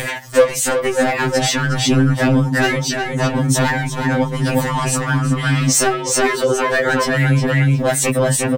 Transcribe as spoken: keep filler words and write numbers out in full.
There'll be some things that I have to share, the shame that won't encourage you, that won't tire you, that won't make you feel like someone else. So, so here's what's on my heart today. Let's take a lesson.